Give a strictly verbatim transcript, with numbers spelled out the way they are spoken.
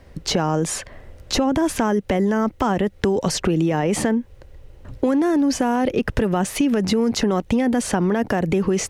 Charles ਚੌਦਾਂ ਸਾਲ ਪਹਿਲਾਂ ਭਾਰਤ ਤੋਂ ਆਸਟ੍ਰੇਲੀਆ ਆਏ ਸਨ। ਉਹਨਾਂ ਅਨੁਸਾਰ ਇੱਕ ਪ੍ਰਵਾਸੀ ਵਜੋਂ ਚੁਣੌਤੀਆਂ ਦਾ ਸਾਹਮਣਾ ਕਰਦੇ ਹੋਏ